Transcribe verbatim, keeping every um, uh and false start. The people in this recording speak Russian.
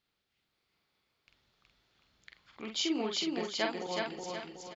включи мультик в гостях у сказки